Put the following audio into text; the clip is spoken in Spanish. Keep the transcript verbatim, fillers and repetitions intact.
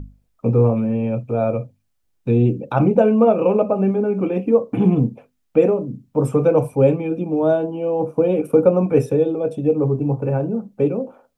con tus amigos, claro. Sí, a mí también me agarró la pandemia en el colegio, pero por suerte no fue en mi último año, fue, fue cuando empecé el bachiller los últimos tres años, pero